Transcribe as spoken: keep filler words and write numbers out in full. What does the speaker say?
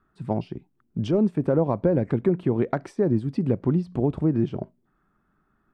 se venger. John fait alors appel à quelqu'un qui aurait accès à des outils de la police pour retrouver des gens.